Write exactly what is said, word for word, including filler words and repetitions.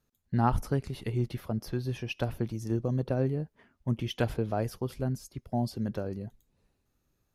Nachträglich erhielt die französische Staffel die Silbermedaille und die Staffel Weißrusslands die Bronzemedaille.